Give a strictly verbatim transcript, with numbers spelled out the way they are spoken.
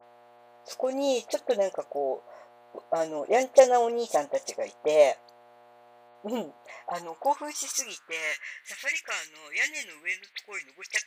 そこにちょっとなんかこう、あの、やんちゃなお兄さんたちがいて、うん、あの、興奮しすぎて、サファリカーの屋根の上のところに登っちゃっ